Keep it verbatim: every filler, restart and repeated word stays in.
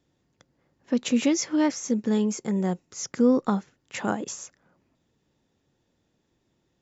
for children who have siblings in the school of choice